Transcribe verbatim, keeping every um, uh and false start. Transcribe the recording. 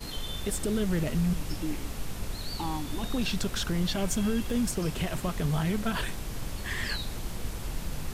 It's delivered at noon today. Um, luckily she took screenshots of everything so they can't fucking lie about it.